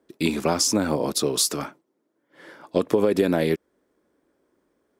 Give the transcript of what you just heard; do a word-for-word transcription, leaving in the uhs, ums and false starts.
ich vlastného otcovstva. Odpovede na